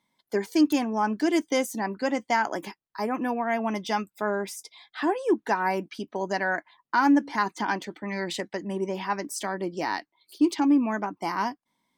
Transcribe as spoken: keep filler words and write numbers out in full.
they're thinking, well, I'm good at this and I'm good at that. Like, I don't know where I want to jump first. How do you guide people that are on the path to entrepreneurship, but maybe they haven't started yet? Can you tell me more about that?